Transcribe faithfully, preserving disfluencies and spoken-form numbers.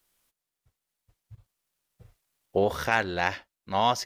Ojalá. No, sí